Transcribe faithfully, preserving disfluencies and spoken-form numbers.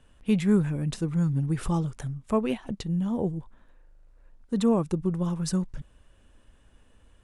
He drew her into the room, and we followed them, for we had to know. The door of the boudoir was open.